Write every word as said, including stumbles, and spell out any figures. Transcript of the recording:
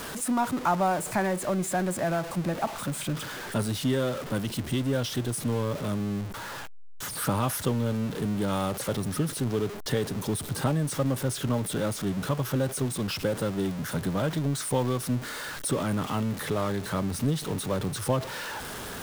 zu machen, aber es kann ja jetzt auch nicht sein, dass er da komplett abdriftet. Also hier bei Wikipedia steht es nur, ähm, Verhaftungen im Jahr zweitausendfünfzehn wurde Tate in Großbritannien zweimal festgenommen, zuerst wegen Körperverletzungs- und später wegen Vergewaltigungsvorwürfen. Zu einer Anklage kam es nicht und so weiter und so fort.